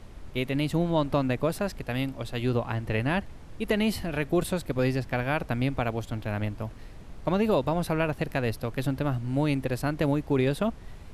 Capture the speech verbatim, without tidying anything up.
Que tenéis un montón de cosas que también os ayudo a entrenar y tenéis recursos que podéis descargar también para vuestro entrenamiento. Como digo, vamos a hablar acerca de esto, que es un tema muy interesante, muy curioso